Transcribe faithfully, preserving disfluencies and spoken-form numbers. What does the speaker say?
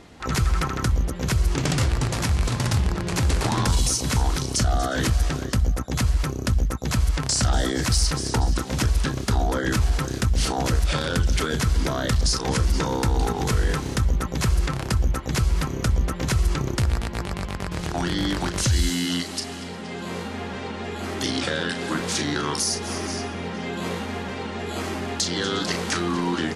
Till the good